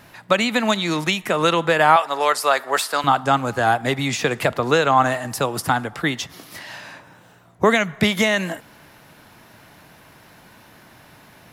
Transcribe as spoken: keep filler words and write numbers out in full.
But even when you leak a little bit out and the Lord's like, we're still not done with that. Maybe you should have kept a lid on it until it was time to preach. We're going to begin